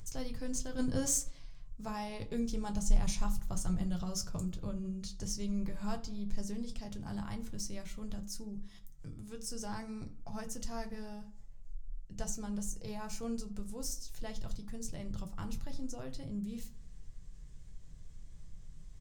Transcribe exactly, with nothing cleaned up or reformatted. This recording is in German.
die Künstlerin ist, weil irgendjemand das ja erschafft, was am Ende rauskommt. Und deswegen gehört die Persönlichkeit und alle Einflüsse ja schon dazu. Würdest du sagen, heutzutage, dass man das eher schon so bewusst vielleicht auch die KünstlerInnen darauf ansprechen sollte, inwiefern